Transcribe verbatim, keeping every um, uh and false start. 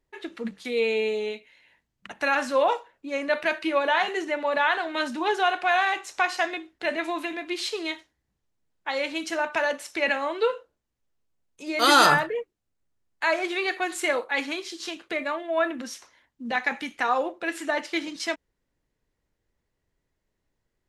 porque atrasou e ainda pra piorar, eles demoraram umas duas horas para despachar, para devolver minha bichinha. Aí a gente lá parado esperando e eles Ah, nada. Aí adivinha o que aconteceu? A gente tinha que pegar um ônibus da capital pra cidade que a gente tinha.